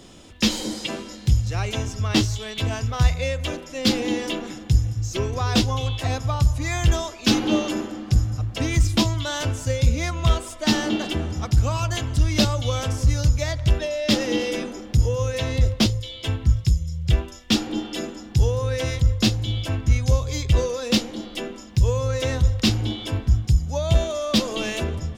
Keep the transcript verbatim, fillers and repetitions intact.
Jah is my strength and my everything, so I won't ever fear no evil. A peaceful man say he must stand. According to your works you'll get paid. Oh yeah. Oh yeah. Oh yeah. Oh yeah. Whoa yeah.